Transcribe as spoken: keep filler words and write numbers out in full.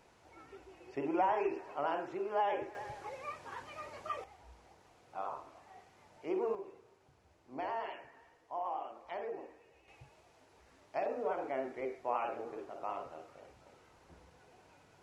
civilized or uncivilized. Uh, even man or animal, everyone can take part in this account of